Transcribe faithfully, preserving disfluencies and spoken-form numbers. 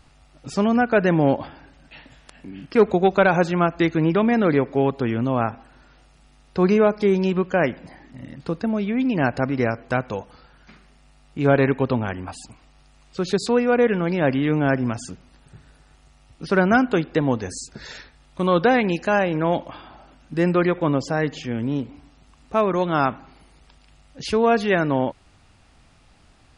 その中でも今日ここから始まっていくにどめの旅行というのは、とりわけ意義深い、とても有意義な旅であったと言われることがあります。そしてそう言われるのには理由があります。それは何と言ってもです。このだいにかいの伝道旅行の最中に、パウロが小アジアの